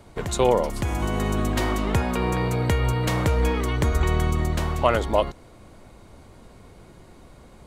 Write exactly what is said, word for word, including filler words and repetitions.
a tour of. My name's Mark.